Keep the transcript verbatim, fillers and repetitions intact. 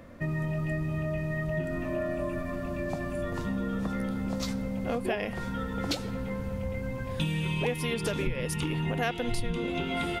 Okay. We have to use W A S D. What happened to...